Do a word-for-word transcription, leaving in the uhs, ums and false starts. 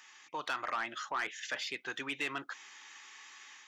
bod am rain chwaith, felly dydw i ddim yn